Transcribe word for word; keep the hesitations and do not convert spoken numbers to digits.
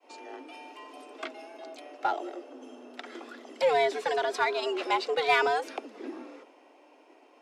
Follow him. Anyways, we're finna go to Target and get matching pajamas.